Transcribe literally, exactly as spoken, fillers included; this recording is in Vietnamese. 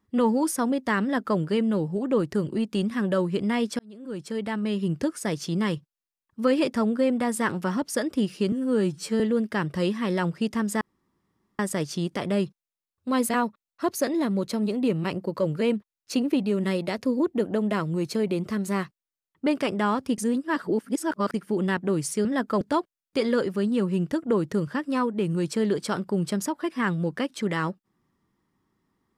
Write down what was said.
Nổ hũ sáu mươi tám là cổng game nổ hũ đổi thưởng uy tín hàng đầu hiện nay cho những người chơi đam mê hình thức giải trí này. Với hệ thống game đa dạng và hấp dẫn thì khiến người chơi luôn cảm thấy hài lòng khi tham gia giải trí tại đây. Ngoài ra, hấp dẫn là một trong những điểm mạnh của cổng game, chính vì điều này đã thu hút được đông đảo người chơi đến tham gia. Bên cạnh đó thì dưới có dịch vụ nạp đổi xíu là cổng tốc, tiện lợi với nhiều hình thức đổi thưởng khác nhau để người chơi lựa chọn cùng chăm sóc khách hàng một cách chu đáo.